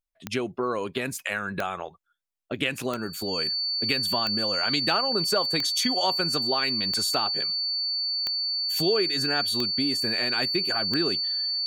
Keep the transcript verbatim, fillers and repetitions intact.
Joe Burrow, against Aaron Donald, against Leonard Floyd, against Von Miller. I mean, Donald himself takes two offensive linemen to stop him. Floyd is an absolute beast, and, and I think I really,